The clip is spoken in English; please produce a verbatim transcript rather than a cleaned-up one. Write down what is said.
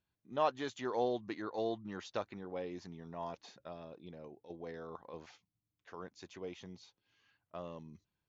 not just you're old, but you're old and you're stuck in your ways and you're not, uh, you know, aware of current situations. Um,